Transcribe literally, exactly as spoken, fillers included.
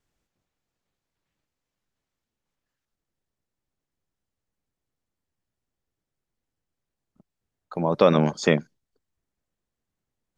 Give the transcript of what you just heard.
Como autónomo, sí.